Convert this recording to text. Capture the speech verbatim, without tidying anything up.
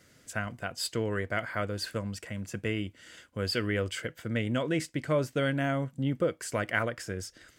out that story about how those films came to be was a real trip for me, not least because there are now new books like Alex's